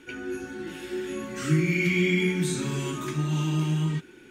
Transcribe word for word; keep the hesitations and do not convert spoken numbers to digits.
Dreams are